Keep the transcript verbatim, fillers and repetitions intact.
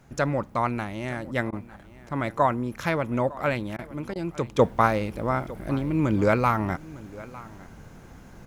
จะหมดตอนไหนอ่ะอย่างสมัยก่อนมีไข้หวัดนกอะไรเงี้ยมันก็ยังจบจบไปแต่ว่าอันนี้มันเหมือนเรื้อรังอ่ะ